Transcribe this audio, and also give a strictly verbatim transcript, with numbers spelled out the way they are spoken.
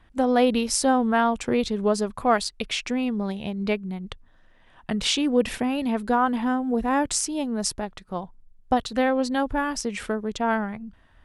The lady so maltreated was of course extremely indignant, and she would fain have gone home without seeing the spectacle, but there was no passage for retiring.